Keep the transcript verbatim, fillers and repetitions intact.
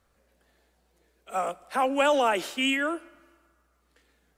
uh, how well I hear,